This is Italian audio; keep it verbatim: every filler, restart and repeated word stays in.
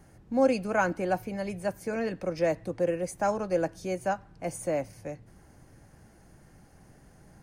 Morì durante la finalizzazione del progetto per il restauro della chiesa S F.